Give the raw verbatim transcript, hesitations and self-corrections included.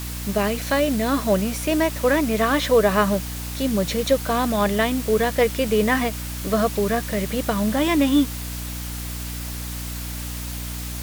Wi fi न होने से मैं थोड़ा निराश हो रहा हूँ कि मुझे जो काम ऑनलाइन पूरा करके देना है वह पूरा कर भी पाऊंगा या नहीं।